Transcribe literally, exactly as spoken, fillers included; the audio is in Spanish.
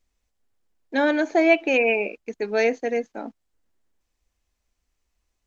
No, no sabía que, que se podía hacer eso.